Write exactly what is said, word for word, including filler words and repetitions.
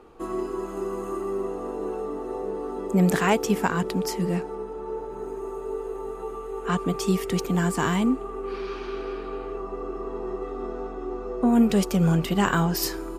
Nimm drei tiefe Atemzüge. Atme tief durch die Nase ein und durch den Mund wieder aus.